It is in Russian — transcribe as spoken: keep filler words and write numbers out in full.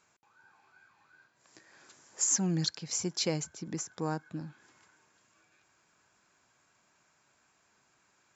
сумерки все части бесплатно